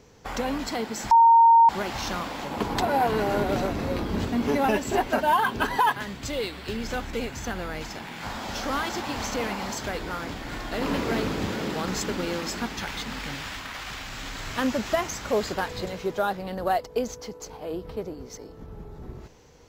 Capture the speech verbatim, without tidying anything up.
Don't overstep. Brake sharply. Uh, and do you understand that? And two, ease off the accelerator. Try to keep steering in a straight line. Only brake once the wheels have traction again. And the best course of action if you're driving in the wet is to take it easy.